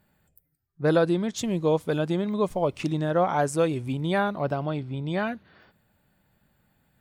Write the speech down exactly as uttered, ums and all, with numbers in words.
ولادیمیر چی میگفت؟ ولادیمیر میگفت آقا کلینرها اعضای وینی ان، آدمای وینی ان